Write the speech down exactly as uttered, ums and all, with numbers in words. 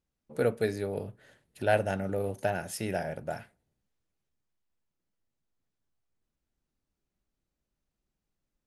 pero pues yo, yo la verdad no lo veo tan así, la verdad.